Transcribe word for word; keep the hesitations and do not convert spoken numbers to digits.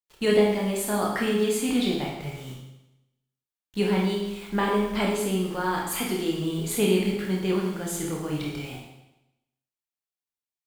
요단강에서 그에게 세례를 받더니 요한이 많은 바리새인과 사두개인이 세례 베푸는 데 오는 것을 보고 이르되